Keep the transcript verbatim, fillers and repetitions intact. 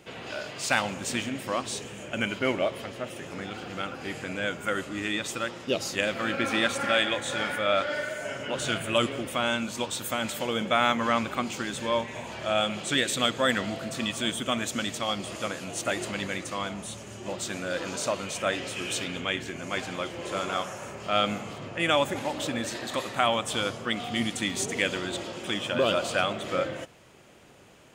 uh, sound decision for us. And then the build-up, fantastic. I mean, look at the amount of people in there. Very, were you here yesterday? Yes. Yeah, very busy yesterday. Lots of uh, lots of local fans, lots of fans following BAM around the country as well. Um, so yeah, it's a no-brainer, and we'll continue to do this. We've done this many times. We've done it in the States many, many times. Lots in the in the southern states. We've seen amazing, amazing local turnout. Um, and you know, I think boxing is, has got the power to bring communities together, as cliche as that sounds, but.